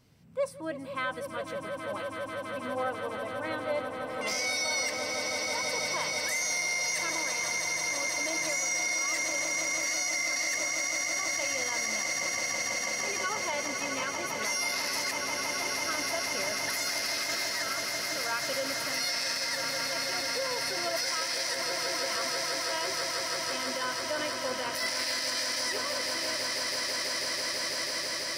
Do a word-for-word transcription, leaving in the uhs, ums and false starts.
This wouldn't have as much of a point. It'd be more a little bit rounded. That's okay. Come around. We'll come in here with I'll show you that in a minute. I'm going to go ahead and do now his neck. Concept here. The rocket in the center. I feel cool, so a little pop down, okay? And uh, then I pull back.